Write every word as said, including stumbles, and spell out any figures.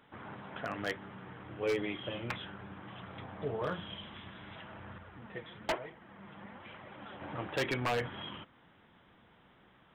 kind of make wavy things. Or, take some white. I'm taking my